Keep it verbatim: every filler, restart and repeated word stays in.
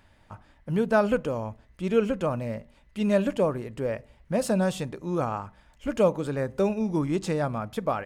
အမျိုးသားလွတ်တော်ပြည်သူ့လွတ်တော်နဲ့ပြည်နယ်လွတ်တော်တွေအတွက်မဲဆန္ဒရှင်တဦးဟာလွတ်တော်ကိုယ်စားလှယ်သုံးဦးကိုရွေးချယ်ရမှာဖြစ်ပါတယ်